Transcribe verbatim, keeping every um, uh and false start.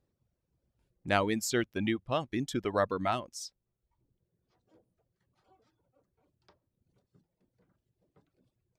Now insert the new pump into the rubber mounts.